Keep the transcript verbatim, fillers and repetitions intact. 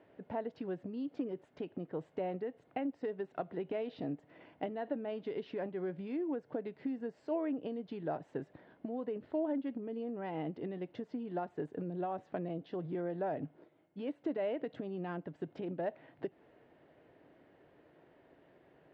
The Palliative was meeting its technical standards and service obligations. Another major issue under review was Quadecoosa's soaring energy losses, more than four hundred million rand in electricity losses in the last financial year alone. Yesterday, the twenty-ninth of September, the